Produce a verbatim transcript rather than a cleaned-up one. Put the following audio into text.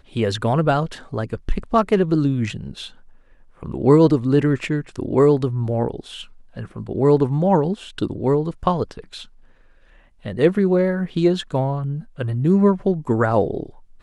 He has gone about like a pickpocket of illusions, from the world of literature to the world of morals, and from the world of morals to the world of politics. And everywhere he has gone, an innumerable growl